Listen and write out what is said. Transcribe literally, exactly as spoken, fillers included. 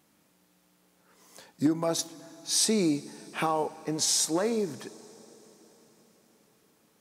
You must see how enslaved